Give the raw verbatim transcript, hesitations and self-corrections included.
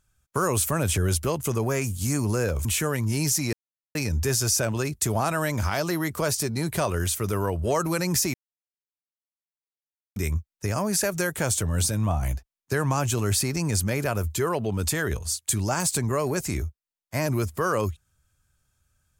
Burrow's furniture is built for the way you live, ensuring easy assembly and disassembly to honoring highly requested new colors for their award-winning seating. They always have their customers in mind. Their modular seating is made out of durable materials to last and grow with you. And with Burrow,